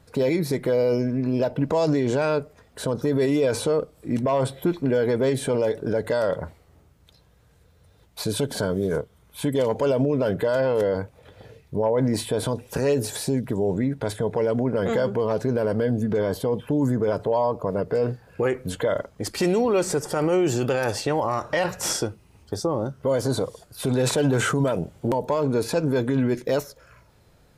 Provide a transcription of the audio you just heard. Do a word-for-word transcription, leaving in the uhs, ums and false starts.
Ce qui arrive, c'est que la plupart des gens qui sont éveillés à ça, ils basent tout le réveil sur le, le cœur. C'est ça qui s'en vient, là. Ceux qui n'auront pas l'amour dans le cœur, euh, ils vont avoir des situations très difficiles qu'ils vont vivre parce qu'ils n'ont pas l'amour dans le mmh. cœur pour rentrer dans la même vibration, taux vibratoire qu'on appelle oui. du cœur. Expliquez-nous, là, cette fameuse vibration en hertz. C'est ça, hein? Oui, c'est ça. Sur l'échelle de Schumann. On passe de sept virgule huit hertz